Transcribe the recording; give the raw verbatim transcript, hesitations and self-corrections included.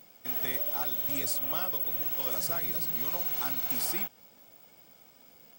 al diezmado conjunto de las Águilas, y uno anticipa